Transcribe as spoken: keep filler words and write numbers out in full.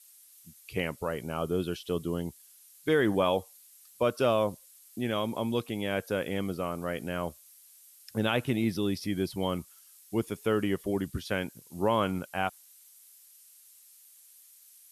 camp right now. Those are still doing very well. But, uh, you know, I'm, I'm looking at uh, Amazon right now, and I can easily see this one with a thirty or forty percent run after